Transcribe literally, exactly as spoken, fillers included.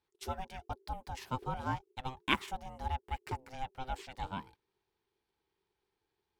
ছবিটি অত্যন্ত সফল হয় এবং একশো দিন ধরে প্রেক্ষাগৃহে প্রদর্শিত হয়।